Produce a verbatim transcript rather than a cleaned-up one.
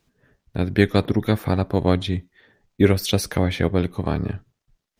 "Nadbiegła druga fala powodzi i roztrzaskała się o belkowanie."